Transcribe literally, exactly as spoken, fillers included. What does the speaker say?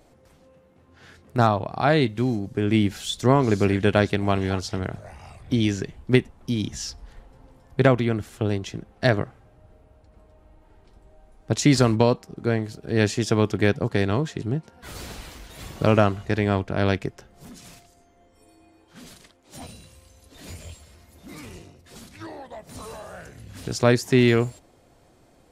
Now, I do believe, strongly believe that I can one v one Samira. Easy. With ease. Without even flinching. Ever. But she's on bot. Going... Yeah, she's about to get... Okay, no, she's mid. Well done. Getting out. I like it. Just lifesteal.